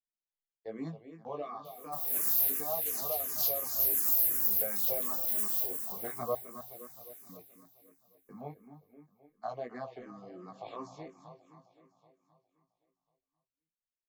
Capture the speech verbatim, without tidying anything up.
جميل. مولع الفحم والحاجة بتاعك، مولع عشان تعرف ايه انت هتشتغل معاك في المشروع. طب احنا بقى المهم انا جا في ال- في حظي